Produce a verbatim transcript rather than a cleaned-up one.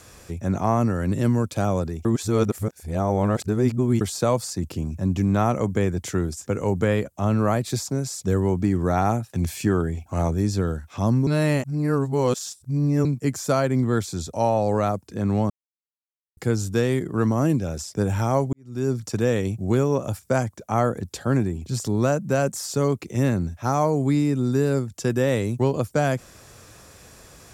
and honor and immortality. You're self-seeking and do not obey the truth, but obey unrighteousness, there will be wrath and fury. Wow, these are humble, exciting verses all wrapped in one, because they remind us that how we live today will affect our eternity. Just let that soak in. How we live today will affect